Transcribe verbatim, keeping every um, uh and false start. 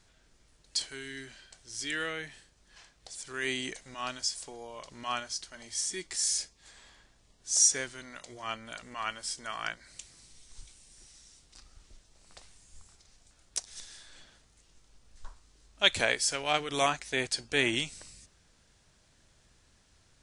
two, zero, three minus four minus twenty-six, seven, one minus nine. Okay, so I would like there to be